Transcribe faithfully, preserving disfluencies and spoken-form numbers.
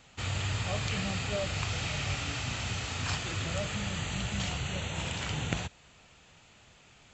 आपके यहाँ पे